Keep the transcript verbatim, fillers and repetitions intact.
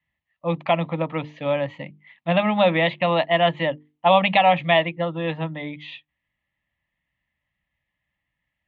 Ou tocar no cu da professora, assim. Mas lembro uma vez que ele era a dizer, estava a brincar aos médicos, ele e os amigos.